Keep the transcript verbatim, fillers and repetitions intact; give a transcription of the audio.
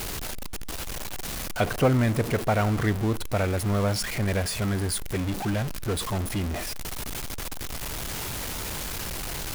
Actualmente prepara un reboot para las nuevas generaciones de su película Los Confines.